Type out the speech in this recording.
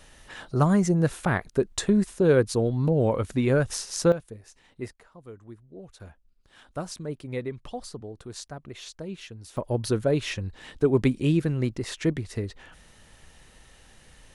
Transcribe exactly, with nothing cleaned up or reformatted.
lies in the fact that two-thirds or more of the Earth's surface is covered with water, thus making it impossible to establish stations for observation that would be evenly distributed